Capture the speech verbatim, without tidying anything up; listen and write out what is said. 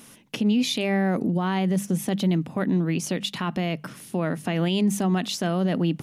Can you share why this was such an important research topic for Filene, so much so that we